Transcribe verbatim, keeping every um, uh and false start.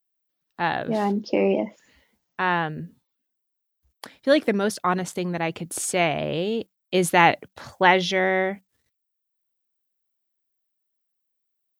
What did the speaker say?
Of, yeah, I'm curious. Um, I feel like the most honest thing that I could say is that pleasure